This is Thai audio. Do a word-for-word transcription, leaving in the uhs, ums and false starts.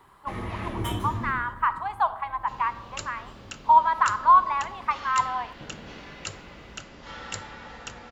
หนูอยู่ในห้องน้ำค่ะช่วยส่งใครมาจัดการทีได้ไหมโทรมาสามรอบแล้วไม่มีใครมาเลย